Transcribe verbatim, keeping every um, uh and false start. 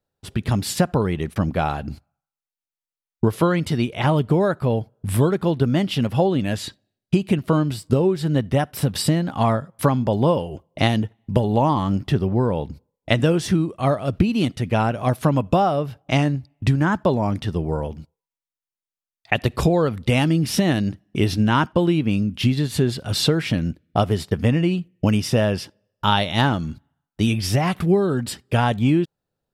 become separated from God. Referring to the allegorical, vertical dimension of holiness, he confirms those in the depths of sin are from below and belong to the world, and those who are obedient to God are from above and do not belong to the world. At the core of damning sin is not believing Jesus' assertion of his divinity when he says, "I am," the exact words God used